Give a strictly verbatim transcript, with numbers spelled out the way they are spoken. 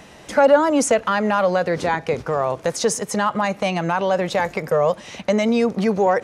Tried you said, I'm not a leather jacket girl. That's just, it's not my thing. I'm not a leather jacket girl. And then you, you wore it